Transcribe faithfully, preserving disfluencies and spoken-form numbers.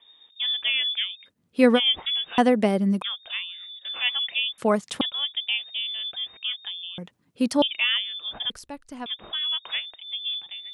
Here, other bed in the fourth. Tw he told expect to have